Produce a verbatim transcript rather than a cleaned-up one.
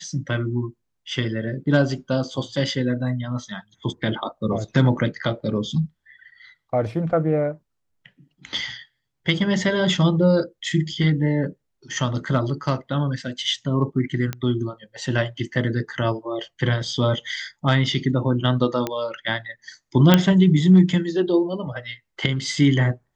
açsın tabii bu şeylere. Birazcık daha sosyal şeylerden yanasın yani. Sosyal haklar olsun, Karşı, demokratik haklar olsun. karşıyım tabii ya. Peki mesela şu anda Türkiye'de şu anda krallık kalktı ama mesela çeşitli Avrupa ülkelerinde uygulanıyor. Mesela İngiltere'de kral var, prens var. Aynı şekilde Hollanda'da var. Yani bunlar sence bizim ülkemizde de olmalı mı? Hani temsilen